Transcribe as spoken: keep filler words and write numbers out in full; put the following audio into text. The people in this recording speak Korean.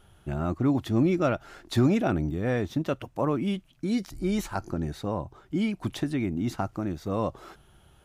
야, 그리고 정의가, 정의라는 게 진짜 똑바로 이, 이, 이 사건에서, 이 구체적인 이 사건에서